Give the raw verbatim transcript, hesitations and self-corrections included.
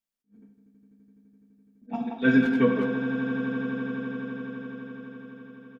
لازم تفكر.